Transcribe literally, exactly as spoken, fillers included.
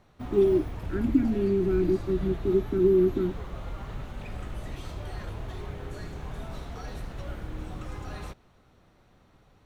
E anche a me mi va adesso questa cosa.